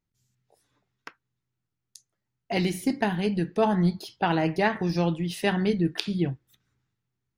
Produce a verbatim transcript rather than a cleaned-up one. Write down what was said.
Elle est séparée de Pornic par la gare aujourd'hui fermée de Clion.